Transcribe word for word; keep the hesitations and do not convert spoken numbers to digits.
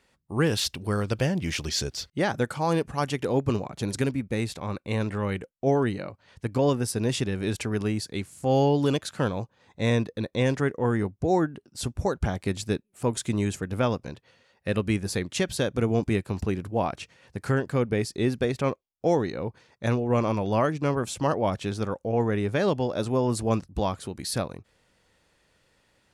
wrist where the band usually sits. Yeah, they're calling it Project OpenWatch, and it's going to be based on Android Oreo. The goal of this initiative is to release a full Linux kernel and an Android Oreo board support package that folks can use for development. It'll be the same chipset, but it won't be a completed watch. The current codebase is based on Oreo and will run on a large number of smartwatches that are already available, as well as one that Blox will be selling.